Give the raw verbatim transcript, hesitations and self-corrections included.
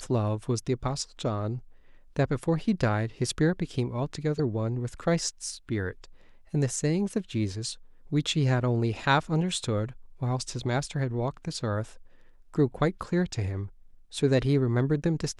love was the Apostle John, that before he died his spirit became altogether one with Christ's spirit, and the sayings of Jesus, which he had only half understood whilst his Master had walked this earth, grew quite clear to him, so that he remembered them distinctly.